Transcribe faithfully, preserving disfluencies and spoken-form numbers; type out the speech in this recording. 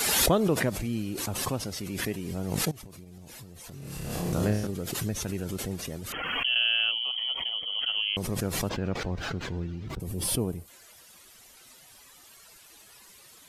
Quando capii a cosa si riferivano, un pochino, onestamente, non è salita tutta insieme, proprio al fatto del rapporto con i professori.